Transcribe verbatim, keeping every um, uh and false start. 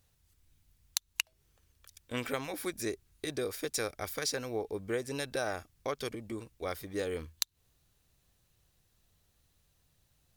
Nkramofo dze Eid al-Fitr afahyɛ no wɔ obiradzi no da a ɔtɔ do du wɔ afe biara mu.